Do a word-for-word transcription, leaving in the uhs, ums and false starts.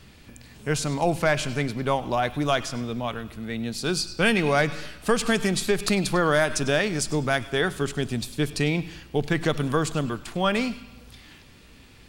There's some old-fashioned things we don't like. We like some of the modern conveniences. But anyway, First Corinthians fifteen is where we're at today. Let's go back there. First Corinthians fifteen. We'll pick up in verse number twenty.